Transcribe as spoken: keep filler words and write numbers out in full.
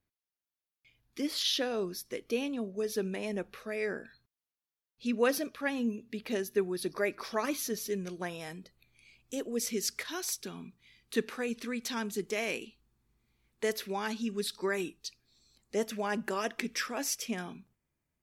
This shows that Daniel was a man of prayer. He wasn't praying because there was a great crisis in the land. It was his custom to pray three times a day. That's why he was great. That's why God could trust him.